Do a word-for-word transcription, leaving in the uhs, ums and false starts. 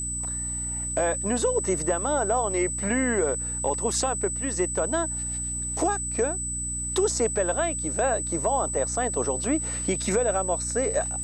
Euh, nous autres, évidemment, là, on est plus... Euh, on trouve ça un peu plus étonnant, quoique tous ces pèlerins qui, veulent, qui vont en Terre Sainte aujourd'hui et qui veulent ramorcer...